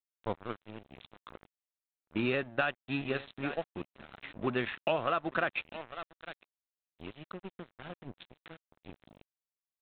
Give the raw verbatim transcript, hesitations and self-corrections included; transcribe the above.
Poprosím Výslukovi. Běda ti, jestli ochutnáš, budeš o hlavu kratší. Jiříkovi to zdá ten příklad divný.